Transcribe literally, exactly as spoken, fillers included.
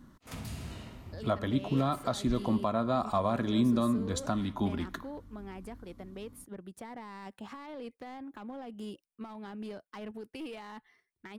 La película ha sido comparada a Barry Lyndon de Stanley Kubrick. Aku mengajak Leighton Bates berbicara, kayak, "Hai Leighton, kamu lagi mau ngambil air putih ya?"